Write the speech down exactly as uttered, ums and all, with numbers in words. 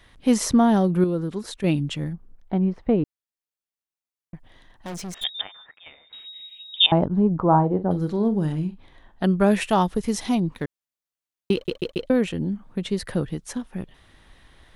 His smile grew a little stranger, and his face, as he quietly glided a little away and brushed off with his handkerchief the aversion which his coat had suffered.